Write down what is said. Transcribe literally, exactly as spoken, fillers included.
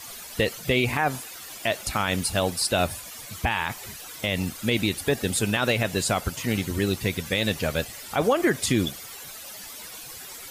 that they have at times held stuff back, and maybe it's bit them. So now they have this opportunity to really take advantage of it. I wonder, too,